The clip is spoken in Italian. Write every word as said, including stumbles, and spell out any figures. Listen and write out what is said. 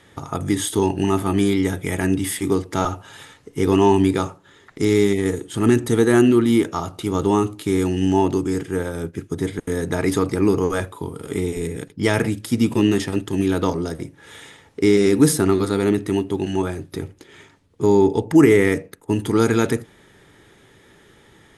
ha visto una famiglia che era in difficoltà economica e solamente vedendoli ha attivato anche un modo per, eh, per poter eh, dare i soldi a loro, ecco, e li ha arricchiti con centomila dollari. E questa è una cosa veramente molto commovente. O- oppure controllare la tecnologia